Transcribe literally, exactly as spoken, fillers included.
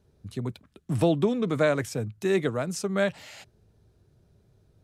Je moet voldoende beveiligd zijn tegen ransomware.